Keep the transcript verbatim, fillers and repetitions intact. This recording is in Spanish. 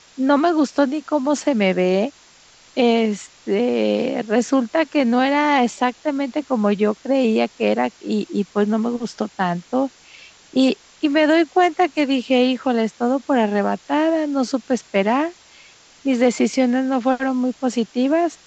No me gustó ni cómo se me ve. Este, resulta que no era exactamente como yo creía que era y y, pues, no me gustó tanto. Y y me doy cuenta que dije: "Híjoles, todo por arrebatada, no supe esperar, mis decisiones no fueron muy positivas".